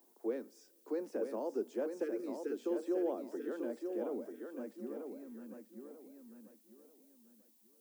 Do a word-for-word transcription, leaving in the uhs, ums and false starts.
Quince. Quince has Quince. all the jet-setting essentials you'll want for your next getaway.